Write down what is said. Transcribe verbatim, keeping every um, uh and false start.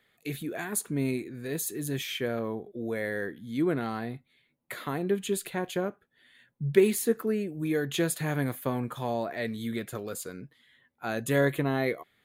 If you ask me, this is a show where you and I kind of just catch up. Basically, we are just having a phone call and you get to listen. Uh, Derek and I